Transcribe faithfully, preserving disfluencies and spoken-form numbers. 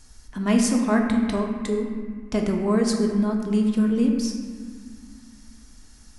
Am I so hard to talk to that the words will not leave your lips?